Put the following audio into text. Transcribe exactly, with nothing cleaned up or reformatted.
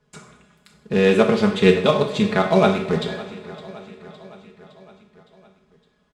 Zapraszam Cię do odcinka o landing page'ach.